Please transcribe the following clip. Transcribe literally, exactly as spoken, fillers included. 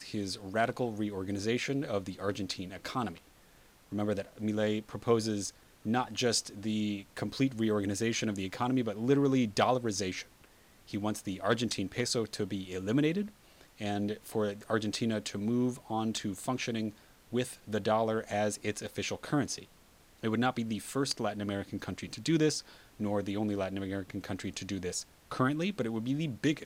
his radical reorganization of the Argentine economy. Remember that Milei proposes not just the complete reorganization of the economy, but literally dollarization. He wants the Argentine peso to be eliminated and for Argentina to move on to functioning with the dollar as its official currency. It would not be the first Latin American country to do this, nor the only Latin American country to do this currently, but it would be the biggest.